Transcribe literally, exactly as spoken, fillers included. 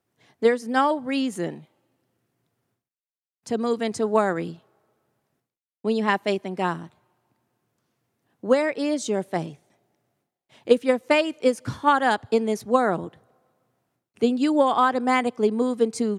There's no reason to move into worry when you have faith in God. Where is your faith? If your faith is caught up in this world, then you will automatically move into